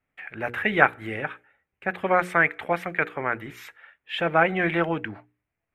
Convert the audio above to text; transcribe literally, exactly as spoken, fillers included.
La Treillardière, quatre-vingt-cinq trois cent quatre-vingt-dix Chavagnes-les-Redoux